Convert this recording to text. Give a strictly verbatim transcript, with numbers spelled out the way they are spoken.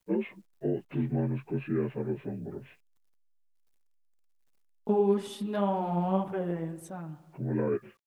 o tus manos cosidas a los hombros. Ush, no, Renza. ¿Cómo la ves?